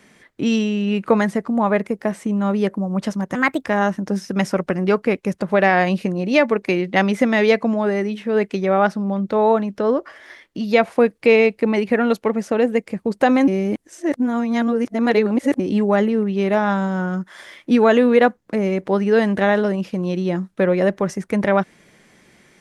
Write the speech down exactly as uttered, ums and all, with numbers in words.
y comencé como a ver que casi no había como muchas matemáticas, entonces me sorprendió que, que esto fuera ingeniería, porque a mí se me había como de dicho de que llevabas un montón y todo, y ya fue que, que me dijeron los profesores de que justamente eh, no, ya no dice María, me dice, igual y hubiera, igual y hubiera eh, podido entrar a lo de ingeniería, pero ya de por sí es que entraba